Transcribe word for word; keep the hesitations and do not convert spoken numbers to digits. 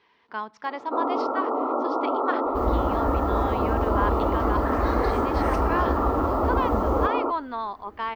がお疲れ様でした。そして今、金曜日の夜はいかがお過ごしでしょうか。くがつ最後のおかえ